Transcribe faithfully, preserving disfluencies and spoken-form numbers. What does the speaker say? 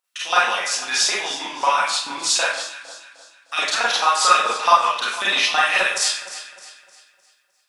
Twilights and disable moonrise, moonset. I touch outside the pop-up to finish my edits.